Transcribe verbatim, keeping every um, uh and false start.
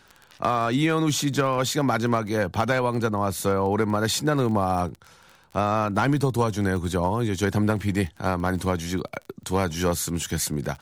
아, 이현우 씨 저 시간 마지막에 바다의 왕자 나왔어요. 오랜만에 신나는 음악. 아, 남이 더 도와주네요. 그죠? 이제 저희 담당 피디, 아, 많이 도와주시, 도와주셨으면 좋겠습니다.